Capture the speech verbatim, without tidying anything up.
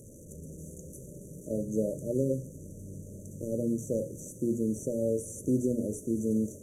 of the other items that Stygian sells, Stygian or Stygians